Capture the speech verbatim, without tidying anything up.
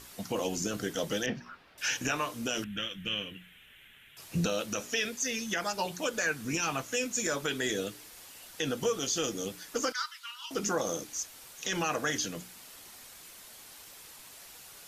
and put Ozempic up in it. Y'all know the the the the the Fenty. Y'all not gonna put that Rihanna Fenty up in there in the booger sugar. It's like I be doing all the drugs in moderation of.